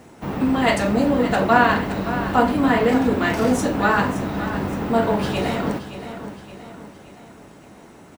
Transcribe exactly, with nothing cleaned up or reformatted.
มายอาจจะไม่รู้แต่ว่าตอนที่มายเล่นอยู่มายก็รู้สึกว่ามันโอเคแล้ว